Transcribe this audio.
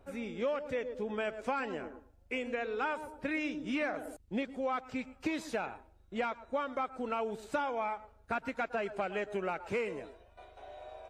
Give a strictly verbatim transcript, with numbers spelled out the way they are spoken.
yote tumefanya in the last three years ni kuhakikisha ya kwamba kuna usawa katika taifa letu la Kenya.